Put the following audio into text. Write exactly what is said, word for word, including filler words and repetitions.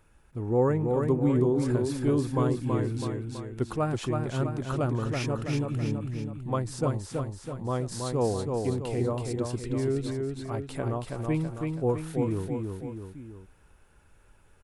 The roaring of the wheels has filled my ears, the clashing and the clamor shut me in. Myself, my soul, in chaos disappears, I cannot think or feel.